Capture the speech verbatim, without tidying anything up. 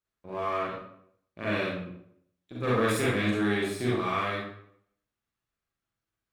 a lot, and the risk of injury is too high.